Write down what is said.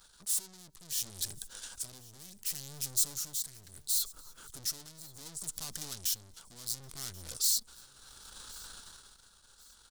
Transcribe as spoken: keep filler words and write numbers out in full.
fully appreciated that a great change in social standards, controlling the growth of population, was in progress.